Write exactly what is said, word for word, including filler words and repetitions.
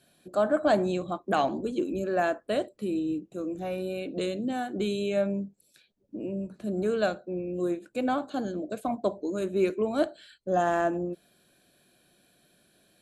có rất là nhiều hoạt động, ví dụ như là Tết thì thường hay đến ờ, đi ừm, ừm, hình như là người cái nó thành một cái phong tục của người Việt luôn á, là